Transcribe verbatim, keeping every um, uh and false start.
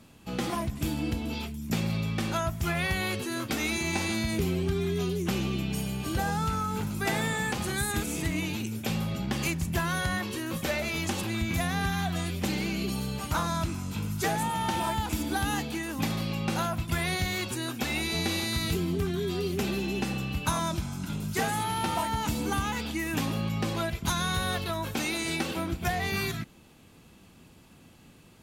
like you, afraid to be, no fantasy. It's time to face reality. I'm just like you, afraid to be. I'm just like you, but I don't think from faith.